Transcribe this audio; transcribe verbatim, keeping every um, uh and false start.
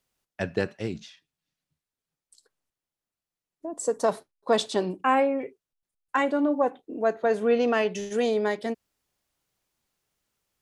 at that age? That's a tough question. I I don't know what, what was really my dream. I can